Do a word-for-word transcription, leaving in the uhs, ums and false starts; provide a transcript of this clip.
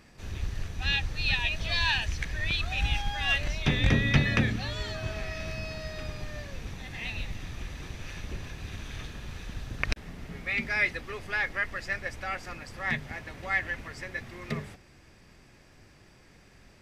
But we are just creeping in front here. Remain, guys, the blue flag represents the stars on the stripe, and the white represents the true north.